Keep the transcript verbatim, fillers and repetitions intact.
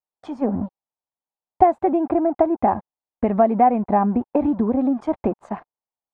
Decisioni. Test di incrementalità per validare entrambi e ridurre l'incertezza.